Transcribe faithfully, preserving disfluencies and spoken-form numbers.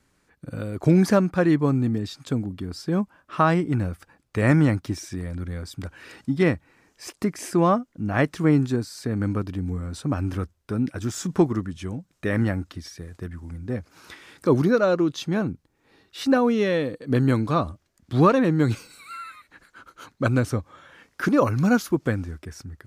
어, 공삼팔이 번님의 신청곡이었어요. High Enough, Damn Yankees의 노래였습니다. 이게 스틱스와 나이트 레인저스의 멤버들이 모여서 만들었던 아주 슈퍼그룹이죠. Damn Yankees의 데뷔곡인데, 그러니까 우리나라로 치면 신하위의 몇 명과 부활의 몇 명이 만나서 그게 얼마나 슈퍼밴드였겠습니까?